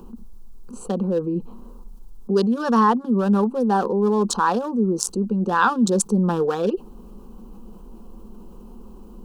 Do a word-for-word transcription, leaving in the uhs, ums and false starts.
said Hervey. "Would you have had me run over that little child who was stooping down just in my way?"